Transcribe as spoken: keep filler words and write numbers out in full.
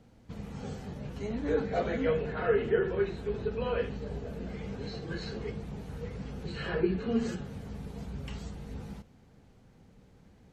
Have a young Harry here, boys. School supplies. Listen, listen. It's Harry Potter.